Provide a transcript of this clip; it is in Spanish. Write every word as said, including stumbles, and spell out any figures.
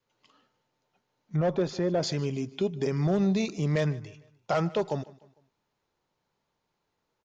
Nótese la similitud de Mundi y Mendi, tanto como